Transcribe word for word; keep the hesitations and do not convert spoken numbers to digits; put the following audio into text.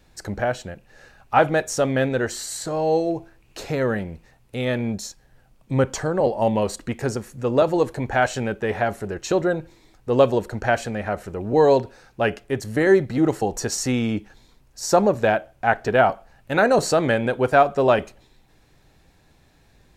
It's compassionate. I've met some men that are so caring and maternal almost because of the level of compassion that they have for their children, the level of compassion they have for the world. Like, it's very beautiful to see some of that acted out. And I know some men that without the like